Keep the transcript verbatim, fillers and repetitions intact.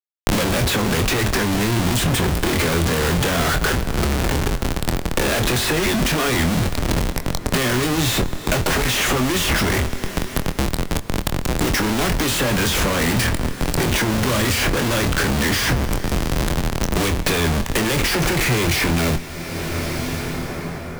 But that's how they take their names, because they're dark. At the same time, there is a quest for mystery, which will not be satisfied in too bright a light condition. With the electrification of